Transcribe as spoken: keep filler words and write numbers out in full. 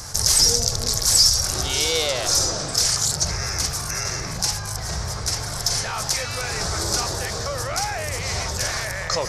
Yeah. Now get ready for something crazy. Coach